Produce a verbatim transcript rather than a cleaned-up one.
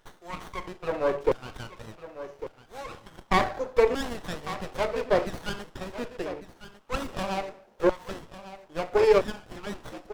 उसको भी प्रमोट करना चाहते हैं। आपको करना ही चाहिए कि जब भी पाकिस्तानी थेसिस से कोई बहस या कोई